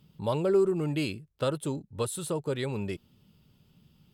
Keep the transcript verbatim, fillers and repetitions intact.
మంగళూరు నుండి తరచు బస్సు సౌకర్యం ఉంది.